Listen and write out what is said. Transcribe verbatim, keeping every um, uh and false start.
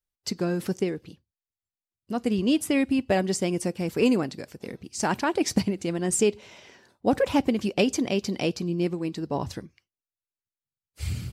to go for therapy. Not that he needs therapy, but I'm just saying it's okay for anyone to go for therapy. So I tried to explain it to him, and I said, what would happen if you ate and ate and ate and you never went to the bathroom?